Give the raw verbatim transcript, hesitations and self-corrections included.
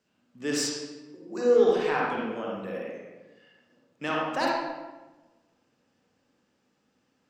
This will happen one day. Now, that